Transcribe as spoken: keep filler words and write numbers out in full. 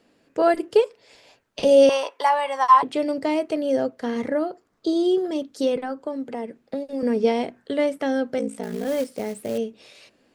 Porque eh, la verdad yo nunca he tenido carro y me quiero comprar uno. Ya lo he estado pensando desde hace